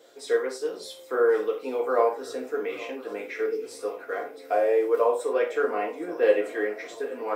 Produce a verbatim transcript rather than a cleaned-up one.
services for looking over all this information to make sure that it's still correct. I would also like to remind you that if you're interested in watching